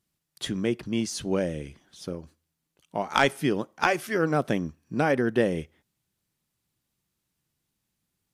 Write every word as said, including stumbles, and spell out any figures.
to make me sway. So oh, I feel, I fear nothing, night or day.